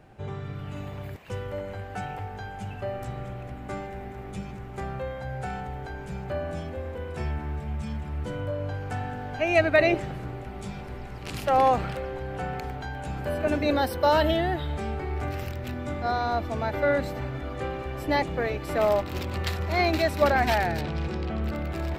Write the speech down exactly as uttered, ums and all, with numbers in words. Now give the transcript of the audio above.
Hey everybody, so it's gonna be my spot here uh, for my first snack break. So, and guess what I have?